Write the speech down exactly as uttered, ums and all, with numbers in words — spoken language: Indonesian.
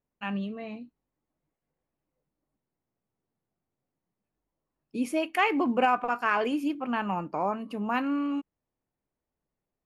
Anime. Isekai beberapa kali sih pernah nonton, cuman